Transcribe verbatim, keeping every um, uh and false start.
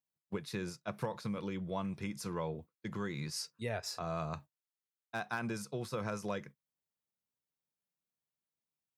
which is approximately one pizza roll degrees. Yes. Uh, and is also has like